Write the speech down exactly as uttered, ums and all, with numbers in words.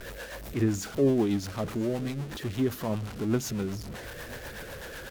It is always heartwarming to hear from the listeners.